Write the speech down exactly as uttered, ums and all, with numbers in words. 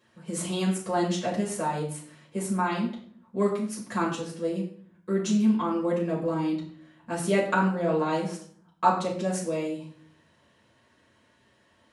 his hands clenched at his sides, his mind, working subconsciously, urging him onward in a blind, as yet unrealized, objectless way.